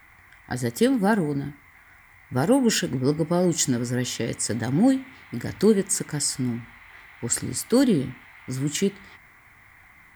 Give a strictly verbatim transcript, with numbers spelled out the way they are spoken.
А затем ворона. Воробушек благополучно возвращается домой и готовится ко сну. После истории звучит